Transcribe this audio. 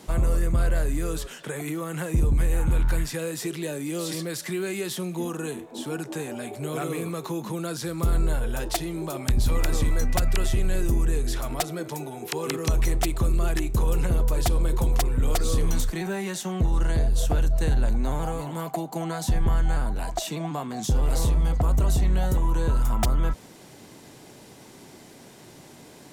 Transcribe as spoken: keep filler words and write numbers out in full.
Mano de mar a Dios, revivan a Diomedes, no alcancé a decirle adiós. Si me escribe y es un gurre, suerte, la ignoro. La misma cuca una semana, la chimba me enzorro. Si me patrocine Durex, jamás me pongo un forro. Y pa' que pico en maricona, pa' eso me compro un loro. Si me escribe y es un gurre, suerte, la ignoro. La misma cuca una semana, la chimba me enzorro. Si me patrocine Durex, jamás me